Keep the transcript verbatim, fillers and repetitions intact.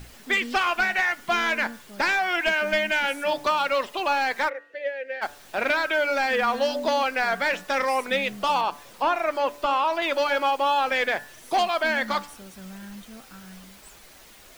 Visa vedenpään! Täydellinen nukahdus tulee Kärppien rädylle ja Lukon Westerholm niittaa armotta alivoimamaalin kolme kaksi.